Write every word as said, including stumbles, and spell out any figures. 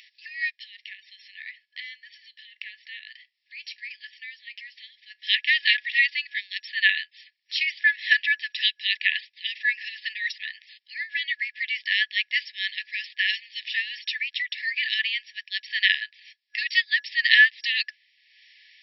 We're a podcast listener, and this is a podcast ad. Reach great listeners like yourself with podcast advertising from Libsyn Ads. Choose from hundreds of top podcasts offering host endorsements, or run a reproduced ad like this one across thousands of shows to reach your target audience with Libsyn Ads. Go to libsyn ads dot com.